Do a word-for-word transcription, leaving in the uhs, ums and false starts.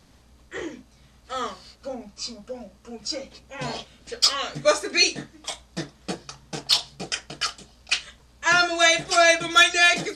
Um, boom, boom, boom, boom, check. Um, uh, what's the beat? I'm waiting for it, but my neck is